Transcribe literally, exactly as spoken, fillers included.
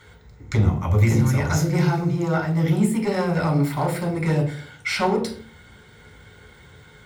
Genau, aber wie genau, sieht es ja, aus? Also wir haben hier eine riesige ähm, V-förmige Schot